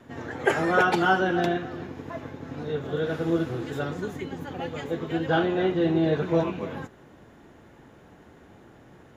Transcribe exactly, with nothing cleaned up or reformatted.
আমরা না জানে হুজুরের কাছে মুরিদ হয়েছিলাম, একদিন জানি নাই যে নিয়ে এরকম